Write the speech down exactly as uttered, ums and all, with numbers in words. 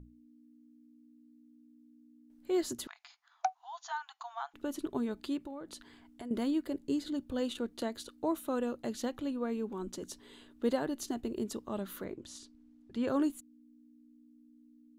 Here's the trick. Hold down the command button on your keyboard and then you can easily place your text or photo exactly where you want it, without it snapping into other frames. The only th